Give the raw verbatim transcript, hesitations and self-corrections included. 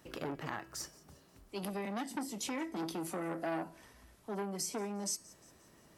impacts. Thank you very much, Mister Chair. Thank you for uh, holding this hearing this